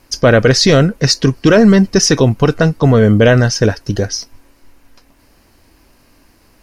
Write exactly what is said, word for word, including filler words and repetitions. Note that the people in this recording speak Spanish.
Para presión, estructuralmente se comportan como membranas elásticas.